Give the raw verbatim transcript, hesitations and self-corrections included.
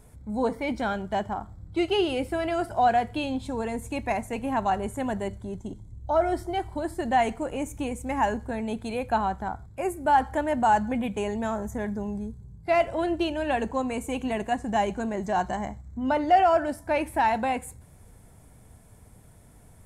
वो इसे जानता था क्योंकि येसो ने उस औरत की इंश्योरेंस के पैसे के हवाले से मदद की थी और उसने खुद सुदाई को इस केस में हेल्प करने के लिए कहा था। इस बात का मैं बाद में डिटेल में आंसर दूंगी। खैर, उन तीनों लड़कों में से एक लड़का सुदाई को मिल जाता है। मल्लर और उसका एक साइबर